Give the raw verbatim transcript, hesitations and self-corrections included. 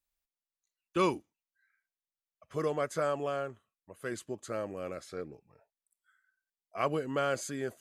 Dude, I put on my timeline, my Facebook timeline, I said, look, man, I wouldn't mind seeing